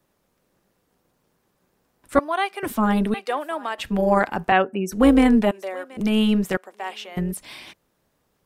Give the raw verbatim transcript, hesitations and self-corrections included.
From what I can find, we don't know much more about these women than their names, their professions.